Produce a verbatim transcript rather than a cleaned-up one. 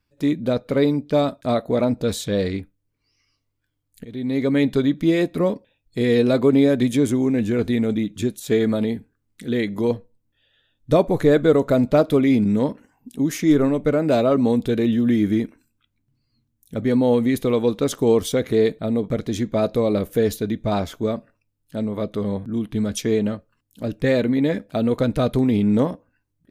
da trenta a quarantasei. Il rinnegamento di Pietro e l'agonia di Gesù nel giardino di Getsemani. Leggo. Dopo che ebbero cantato l'inno, uscirono per andare al Monte degli Ulivi. Abbiamo visto la volta scorsa che hanno partecipato alla festa di Pasqua, hanno fatto l'ultima cena. Al termine hanno cantato un inno